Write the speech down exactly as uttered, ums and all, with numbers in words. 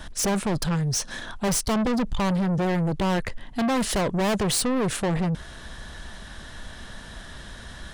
Several times I stumbled upon him there in the dark, and I felt rather sorry for him.